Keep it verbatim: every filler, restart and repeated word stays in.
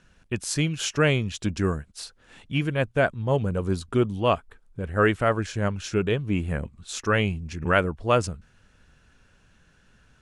It seemed strange to Durrance, even at that moment of his good luck, that Harry Faversham should envy him, strange and rather pleasant.